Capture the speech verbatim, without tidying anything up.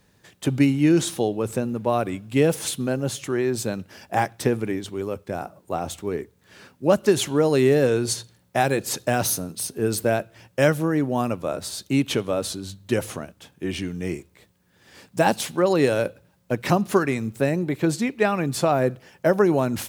to be useful within the body. Gifts, ministries, and activities we looked at last week. What this really is, at its essence, is that every one of us, each of us is different, is unique. That's really a, a comforting thing because deep down inside, everyone